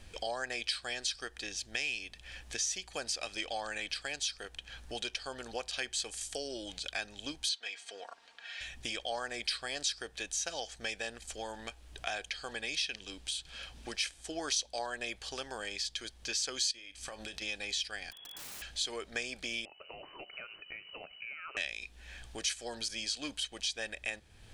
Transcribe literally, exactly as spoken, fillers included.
R N A transcript is made, the sequence of the R N A transcript will determine what types of folds and loops may form. The R N A transcript itself may then form uh, termination loops, which force R N A polymerase to dissociate from the D N A strand. So it may be which forms these loops, which then end